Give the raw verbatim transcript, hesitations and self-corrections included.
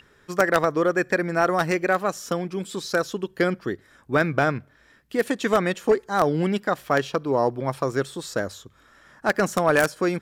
Os da gravadora determinaram a regravação de um sucesso do country, Wham Bam, que efetivamente foi a única faixa do álbum a fazer sucesso. A canção, aliás, foi